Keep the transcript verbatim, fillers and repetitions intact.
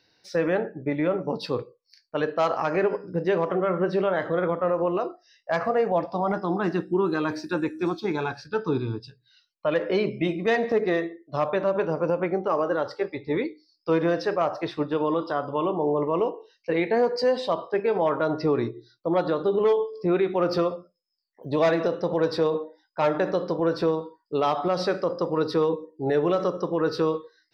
Seven billion বছর। তাহলে তার আগের যে ঘটনাটা ঘটেছিল আর এখনের ঘটনা বললাম। এখন এই বর্তমানে তোমরা এই যে পুরো গ্যালাক্সিটা দেখতে পাচ্ছ, এই গ্যালাক্সিটা তৈরি হয়েছে। তাহলে এই বিগ ব্যাং থেকে ধাপে ধাপে ধাপে ধাপে কিন্তু আমাদের আজকের পৃথিবী তৈরি হয়েছে, বা আজকে সূর্য বলো, চাঁদ বলো, মঙ্গল বলো। তাহলে এটাই হচ্ছে সব থেকে মডার্ন থিওরি। তোমরা যতগুলো থিওরি পড়েছো, জোয়ারি তত্ত্ব পড়েছো, কান্টের তত্ত্ব পড়েছো, লাপ্লাসের তত্ত্ব পড়েছো, নেবুলা তত্ত্ব পড়েছো,